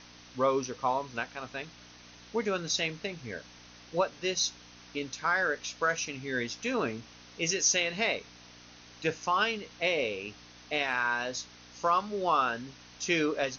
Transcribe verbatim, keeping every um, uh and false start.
rows or columns and that kind of thing. We're doing the same thing here. What this entire expression here is doing is it's saying, hey, define A as from one to, as